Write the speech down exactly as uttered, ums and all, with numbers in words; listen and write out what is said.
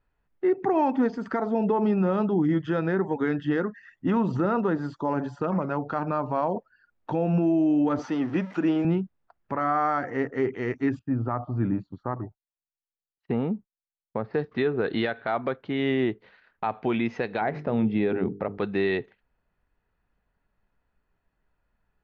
E pronto, esses caras vão dominando o Rio de Janeiro, vão ganhando dinheiro e usando as escolas de samba, né, o carnaval, como assim vitrine para esses atos ilícitos, sabe? Sim, com certeza. E acaba que a polícia gasta um dinheiro para poder